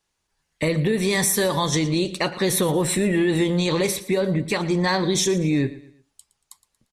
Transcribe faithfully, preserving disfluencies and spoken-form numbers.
Elle devient sœur Angélique après son refus de devenir l'espionne du cardinal Richelieu.